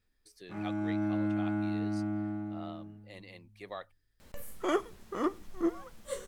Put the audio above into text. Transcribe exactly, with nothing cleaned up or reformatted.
to how great college hockey is, um, and and give our